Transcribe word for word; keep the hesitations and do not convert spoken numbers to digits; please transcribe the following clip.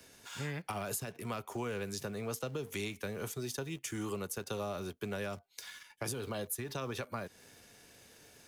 Mhm. Aber es ist halt immer cool, wenn sich dann irgendwas da bewegt, dann öffnen sich da die Türen et cetera. Also ich bin da ja, ich weiß nicht, ob ich mal erzählt habe, ich habe mal